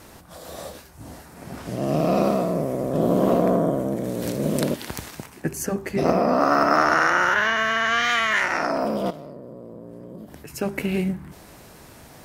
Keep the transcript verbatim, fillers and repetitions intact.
It's okay. It's okay.